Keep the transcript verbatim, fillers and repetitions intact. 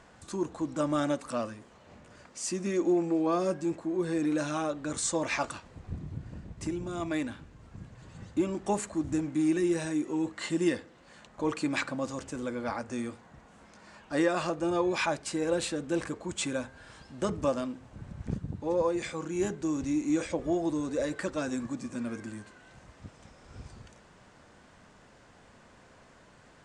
دستورku damaanad qaaday sidii uu muwaadinku u heli lahaa garsoor xaq ah tilmaamayna in qofku dambiile yahay oo kaliya kolkii maxkamad horteed laga cadeeyo ayaa haddana waxa jeelasha dalka ku jira dad badan oo ay xorriyadoodii iyo xuquuqdoodii ay ka qaadeen gudida nabadgelyada